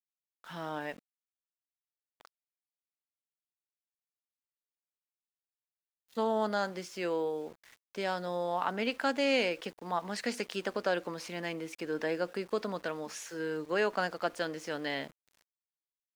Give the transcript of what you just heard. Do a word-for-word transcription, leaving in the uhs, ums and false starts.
はい。そうなんですよ。で、あの、アメリカで結構、まあ、もしかして聞いたことあるかもしれないんですけど、大学行こうと思ったらもうすごいお金かかっちゃうんですよね。